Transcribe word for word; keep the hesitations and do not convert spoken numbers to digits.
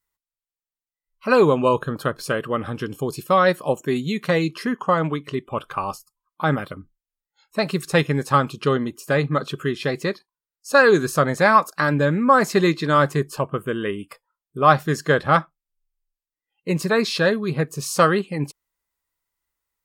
Hello and welcome to episode one hundred forty-five of the U K True Crime Weekly podcast. I'm Adam. Thank you for taking the time to join me today, much appreciated. So, the sun is out and the mighty Leeds United top of the league. Life is good, huh? In today's show, we head to Surrey in